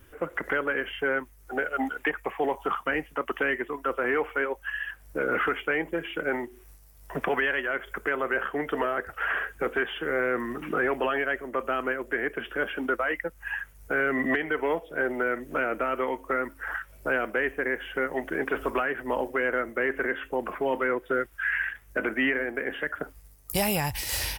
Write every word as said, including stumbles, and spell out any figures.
Capelle is uh, een, een dichtbevolkte gemeente. Dat betekent ook dat er heel veel uh, versteend is. En we proberen juist Capelleweg groen te maken. Dat is um, heel belangrijk, omdat daarmee ook de hittestress in de wijken um, minder wordt. En um, nou ja, daardoor ook um, nou ja, beter is uh, om te, in te verblijven, maar ook weer uh, beter is voor bijvoorbeeld uh, ja, de dieren en de insecten. Ja, ja.